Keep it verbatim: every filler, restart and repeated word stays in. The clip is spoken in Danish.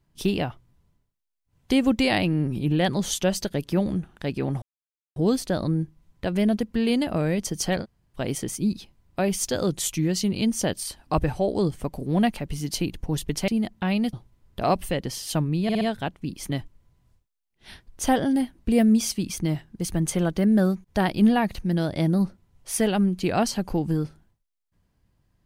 her. Det er vurderingen i landets største region, Region Hovedstaden, der vender det blinde øje til tal fra S S I og i stedet styrer sin indsats og behovet for coronakapacitet på hospitalerne egne, der opfattes som mere retvisende. Tallene bliver misvisende, hvis man tæller dem med, der er indlagt med noget andet, selvom de også har covid.